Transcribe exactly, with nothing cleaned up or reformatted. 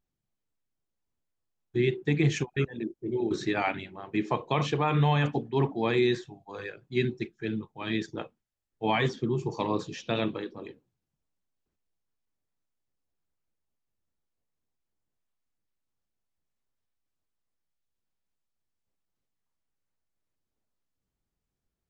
بيتجه شوية للفلوس، يعني ما بيفكرش بقى ان هو ياخد دور كويس وينتج فيلم كويس، لا، هو عايز فلوس وخلاص يشتغل بأي طريقة.